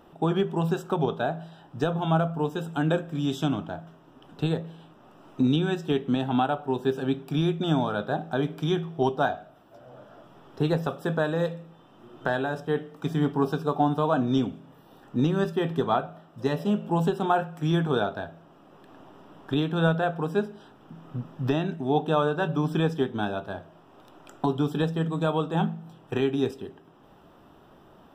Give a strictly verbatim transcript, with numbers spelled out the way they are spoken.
कोई भी प्रोसेस कब होता है? जब हमारा प्रोसेस अंडर क्रिएशन होता है, ठीक है। न्यू स्टेट में हमारा प्रोसेस अभी क्रिएट नहीं हो रहा था, अभी क्रिएट होता है, ठीक है। सबसे पहले पहला स्टेट किसी भी प्रोसेस का कौन सा होगा? न्यू। न्यू स्टेट के बाद जैसे ही प्रोसेस हमारा क्रिएट हो जाता है, क्रिएट हो जाता है प्रोसेस, देन वो क्या हो जाता है? दूसरे स्टेट में आ जाता है। और दूसरे स्टेट को क्या बोलते हैं हम? Ready state.